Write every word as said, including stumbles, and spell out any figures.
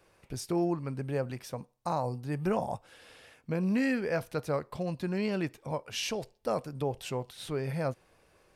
pistol, men det blev liksom aldrig bra. Men nu efter att jag kontinuerligt har shottat dot shot så är helt